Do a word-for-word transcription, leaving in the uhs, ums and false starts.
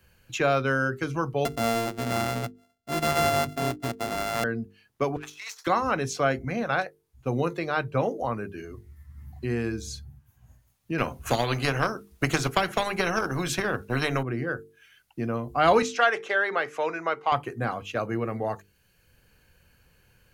each other because we're both. And, but when she's gone, it's like, man, I the one thing I don't want to do is, you know, fall and get hurt. Because if I fall and get hurt, who's here? There ain't nobody here. You know, I always try to carry my phone in my pocket now, Shelby, when I'm walking.